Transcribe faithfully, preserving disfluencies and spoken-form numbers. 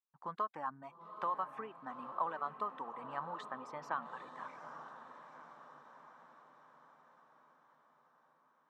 kun toteamme Tova Friedmanin olevan totuuden ja muistamisen sankaritar.